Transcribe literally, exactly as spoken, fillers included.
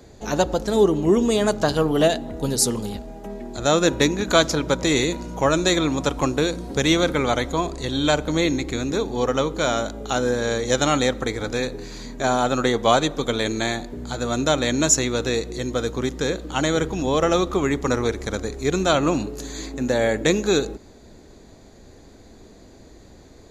அதை பற்றின ஒரு முழுமையான தகவல்களை கொஞ்சம் சொல்லுங்க. அதாவது டெங்கு காய்ச்சல் பற்றி குழந்தைகள் முதற்கொண்டு பெரியவர்கள் வரைக்கும் எல்லாருக்குமே இன்றைக்கி வந்து ஓரளவுக்கு அது எதனால் ஏற்படுகிறது, அதனுடைய பாதிப்புகள் என்ன, அது வந்தால் என்ன செய்வது என்பது குறித்து அனைவருக்கும் ஓரளவுக்கு விழிப்புணர்வு இருக்கிறது. இருந்தாலும் இந்த டெங்கு